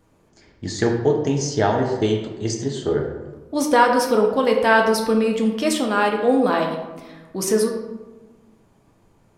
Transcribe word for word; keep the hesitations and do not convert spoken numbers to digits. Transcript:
e seu potencial efeito estressor. Os dados foram coletados por meio de um questionário online. Os resultados